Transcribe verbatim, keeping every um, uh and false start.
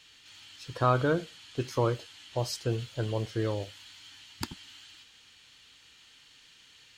Chicago, Detroit, Boston, and Montreal.